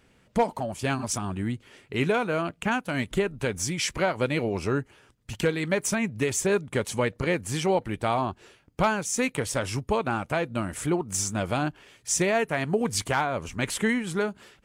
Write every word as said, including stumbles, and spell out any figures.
pas confiance en lui. Et là, là, quand un kid te dit « je suis prêt à revenir au jeu », puis que les médecins décident que tu vas être prêt dix jours plus tard, penser que ça joue pas dans la tête d'un flot de dix-neuf ans, c'est être un maudit cave. Je m'excuse, là.